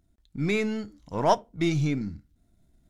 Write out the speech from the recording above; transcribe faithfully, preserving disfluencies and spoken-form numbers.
min rabbihim